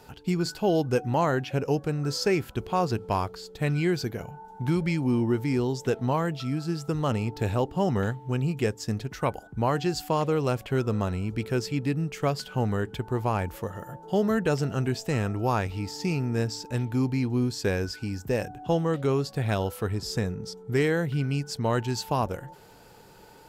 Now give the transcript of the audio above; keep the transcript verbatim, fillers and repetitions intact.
He was told that Marge had opened the safe deposit box ten years ago. Gooby-Woo reveals that Marge uses the money to help Homer when he gets into trouble. Marge's father left her the money because he didn't trust Homer to provide for her. Homer doesn't understand why he's seeing this, and Gooby-Woo says he's dead. Homer goes to hell for his sins. There he meets Marge's father.